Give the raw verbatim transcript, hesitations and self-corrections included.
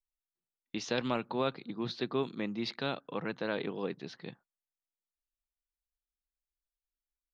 Izar malkoak ikusteko mendixka horretara igo gaitezke.